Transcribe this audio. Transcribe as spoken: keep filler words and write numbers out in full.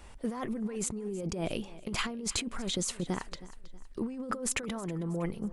That would waste nearly a day, and time is too precious for that. We will go straight on in the morning.